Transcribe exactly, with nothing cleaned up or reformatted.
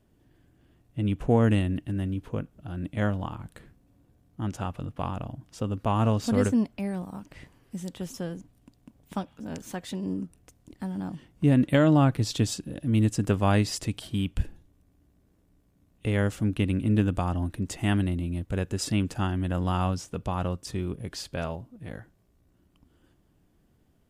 and you pour it in, and then you put an airlock on top of the bottle. So the bottle what sort of... What is an airlock? Is it just a, fun- a suction... I don't know. Yeah, an airlock is just... I mean, it's a device to keep air from getting into the bottle and contaminating it, but at the same time, it allows the bottle to expel air.